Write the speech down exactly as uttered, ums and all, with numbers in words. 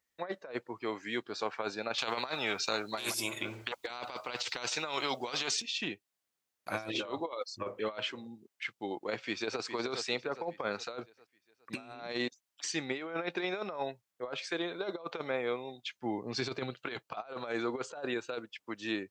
Muay Thai, porque eu vi o pessoal fazendo, achava maneiro, sabe? Mas sim, sim. Pegar pra praticar assim, não, eu gosto de assistir. Assistir ah, eu gosto. Eu acho, tipo, o U F C, essas coisas eu sempre acompanho, sabe? Mas esse meio eu não entrei ainda não. Eu acho que seria legal também. Eu não, tipo, não sei se eu tenho muito preparo, mas eu gostaria, sabe? Tipo, de